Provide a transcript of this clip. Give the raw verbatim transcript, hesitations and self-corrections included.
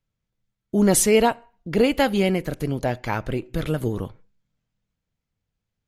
Una sera Greta viene trattenuta a Capri per lavoro.